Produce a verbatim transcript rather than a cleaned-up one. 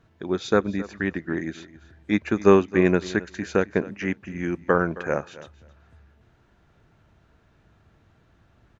it was seventy-three degrees, each of those being a sixty second G P U burn test.